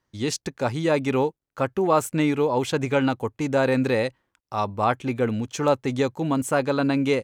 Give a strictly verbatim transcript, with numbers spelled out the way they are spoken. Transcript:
ಎಷ್ಟ್ ಕಹಿಯಾಗಿರೋ, ಕಟು ವಾಸ್ನೆ ಇರೋ ಔಷಧಿಗಳ್ನ ಕೊಟ್ಟಿದಾರೇಂದ್ರೆ ಆ ಬಾಟ್ಲಿಗಳ್ ಮುಚ್ಚುಳ ತೆಗ್ಯಕ್ಕೂ ಮನ್ಸಾಗಲ್ಲ ನಂಗೆ.